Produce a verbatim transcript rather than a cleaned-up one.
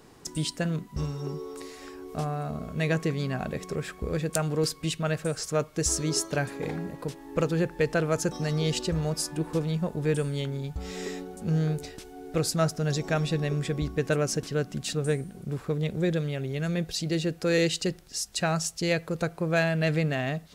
spíš ten mm, uh, negativní nádech trošku, jo? Že tam budou spíš manifestovat ty svý strachy, jako, protože dvacet pět není ještě moc duchovního uvědomění. Mm, prosím vás, to neříkám, že nemůže být dvacetiletý člověk duchovně uvědomělý, jenom mi přijde, že to je ještě z části jako takové nevinné,